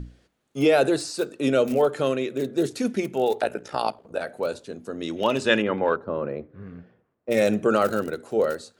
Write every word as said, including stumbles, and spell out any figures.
Yeah, there's, you know, Morricone. There, there's two people at the top of that question for me. One is Ennio Morricone, mm. and Bernard Herrmann, of course.